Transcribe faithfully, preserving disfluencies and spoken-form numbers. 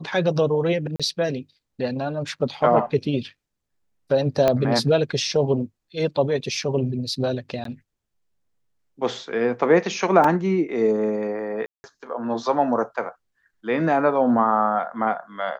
حاجة ضرورية بالنسبة لي، لأن أنا مش بتحرك اه. كتير. فأنت تمام. بالنسبة لك الشغل إيه طبيعة الشغل بالنسبة لك يعني؟ بص، آه، طبيعة الشغل عندي آه، لازم تبقى منظمة ومرتبة. لأن أنا لو ما ما ما